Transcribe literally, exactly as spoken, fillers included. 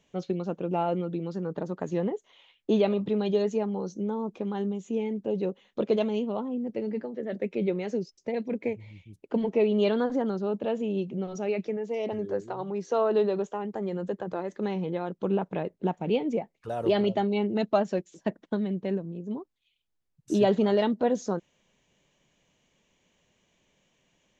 nos fuimos a otros lados, nos vimos en otras ocasiones. Y ya mi prima y yo decíamos, no, qué mal me siento yo, porque ella me dijo, ay, no tengo que confesarte que yo me asusté porque como que vinieron hacia nosotras y no sabía quiénes eran, entonces estaba Sí, muy solo y luego estaban tan llenos de tatuajes que me dejé llevar por la, pra- la apariencia. Y claro, a mí claro. también me pasó exactamente lo mismo. Y Sí, al final eran personas